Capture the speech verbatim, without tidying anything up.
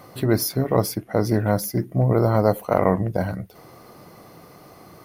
که بسیار آسیب پذیر هستید مورد هدف قرار میدهند.